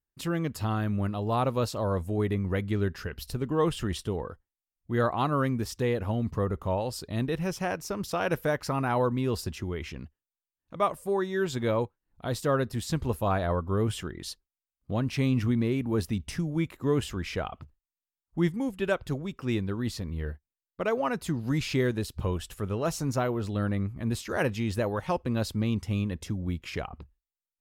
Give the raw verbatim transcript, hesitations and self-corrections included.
Entering a time when a lot of us are avoiding regular trips to the grocery store. We are honoring the stay-at-home protocols, and it has had some side effects on our meal situation. About four years ago, I started to simplify our groceries. One change we made was the two-week grocery shop. We've moved it up to weekly in the recent year, but I wanted to reshare this post for the lessons I was learning and the strategies that were helping us maintain a two-week shop.